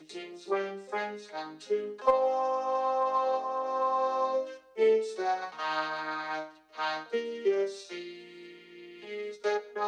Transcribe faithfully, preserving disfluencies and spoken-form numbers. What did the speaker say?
Greetings when friends come to call. It's the happiest season.